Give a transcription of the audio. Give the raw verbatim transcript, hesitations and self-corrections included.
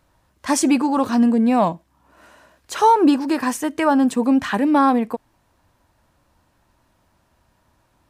다시 미국으로 가는군요. 처음 미국에 갔을 때와는 조금 다른 마음일 것